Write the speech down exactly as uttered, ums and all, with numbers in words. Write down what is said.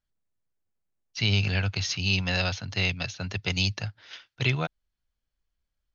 Sí, claro que sí, me da bastante, bastante penita. Pero igual.